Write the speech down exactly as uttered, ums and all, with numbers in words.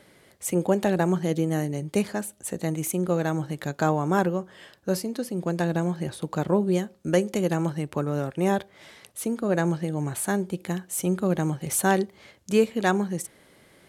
cincuenta gramos de harina de lentejas, setenta y cinco gramos de cacao amargo, doscientos cincuenta gramos de azúcar rubia, veinte gramos de polvo de hornear, cinco gramos de goma sántica, cinco gramos de sal, diez gramos de